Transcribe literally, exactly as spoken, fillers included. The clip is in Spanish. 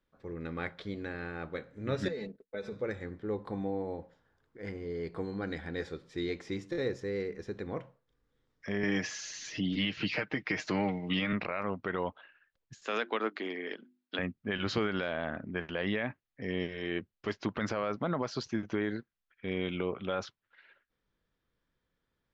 por una máquina. Bueno, no Ujú. sé, en tu caso, por ejemplo, cómo, eh, cómo manejan eso. ¿Sí existe ese, ese temor? Eh, sí, fíjate que estuvo bien raro, pero ¿estás de acuerdo que la in- el uso de la, de la I A, eh, pues tú pensabas, bueno, va a sustituir eh, lo- las